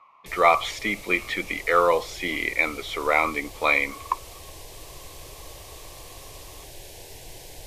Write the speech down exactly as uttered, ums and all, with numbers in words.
drops steeply to the Aral Sea and the surrounding plain.